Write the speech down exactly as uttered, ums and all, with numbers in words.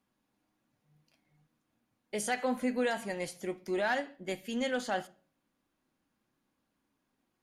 Esa configuración estructural define los alcenos.